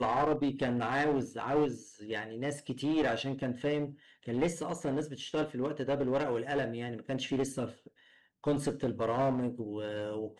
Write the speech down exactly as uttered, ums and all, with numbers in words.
العربي كان عاوز عاوز يعني ناس كتير، عشان كان فاهم كان لسه اصلا الناس بتشتغل في الوقت ده بالورقه والقلم، يعني ما كانش فيه لسه كونسبت البرامج و-